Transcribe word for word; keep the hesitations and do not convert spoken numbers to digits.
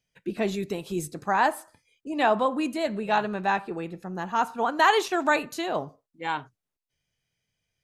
because you think he's depressed, you know, but we did. We got him evacuated from that hospital, and that is your right too. Yeah.